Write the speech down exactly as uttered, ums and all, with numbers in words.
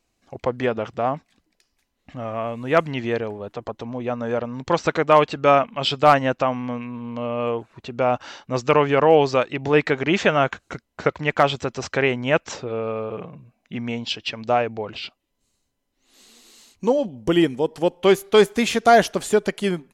о победах, да. Uh, но я бы не верил в это, потому я, наверное... Ну, просто когда у тебя ожидания там, uh, у тебя на здоровье Роуза и Блейка Гриффина, как, как мне кажется, это скорее нет uh, и меньше, чем да и больше. Ну, блин, вот, вот то есть, то есть ты считаешь, что все-таки